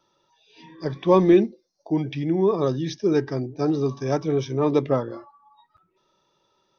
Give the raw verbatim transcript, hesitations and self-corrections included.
Actualment continua a la llista de cantants del Teatre Nacional de Praga.